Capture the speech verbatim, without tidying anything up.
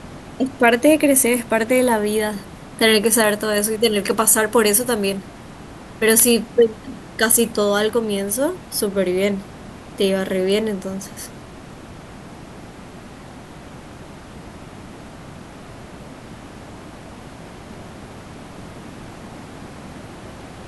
Es parte de crecer, es parte de la vida, tener que saber todo eso y tener que pasar por eso también. Pero sí, pues, casi todo al comienzo, súper bien. Te iba re bien entonces.